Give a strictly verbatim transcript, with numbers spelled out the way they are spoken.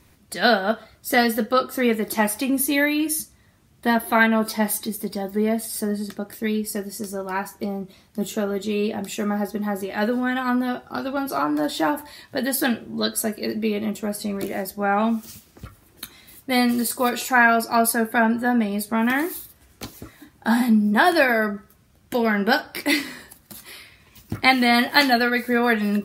Duh, says the book three of the testing series. The final test is the deadliest. So this is book three. So this is the last in the trilogy. I'm sure my husband has the other one on the other ones on the shelf, but this one looks like it'd be an interesting read as well. Then the Scorched Trials, also from the Maze Runner. Another Bourne book. And then another Rick Riordan